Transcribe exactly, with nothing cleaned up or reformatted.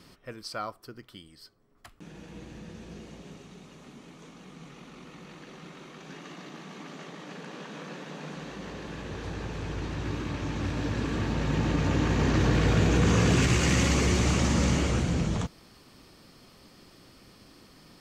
headed south to the Keys.